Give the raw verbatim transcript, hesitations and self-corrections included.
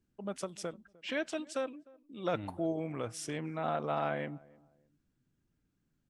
הוא מצלצל. שיצלצל. לקום, לשים נעליים.